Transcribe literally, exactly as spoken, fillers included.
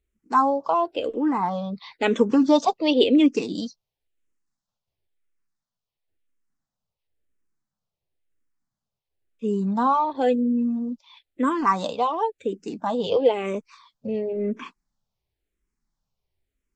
đâu có kiểu là làm thuộc vô danh sách nguy hiểm như chị. Thì nó hơi nó là vậy đó, thì chị phải hiểu là ừm,